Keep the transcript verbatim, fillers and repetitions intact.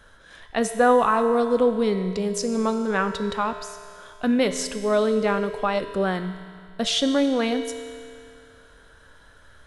As though I were a little wind dancing among the mountain tops, a mist whirling down a quiet glen, a shimmering lance